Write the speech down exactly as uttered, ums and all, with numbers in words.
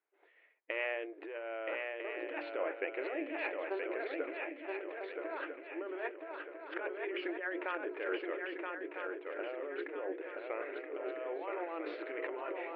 And, uh, and, and Stowe, I think, isn't he? Stowe, I think, isn't he? Remember that? Scott Peterson, Gary Condon territory. Gary Condon territory. Uh, one alum is going to come on.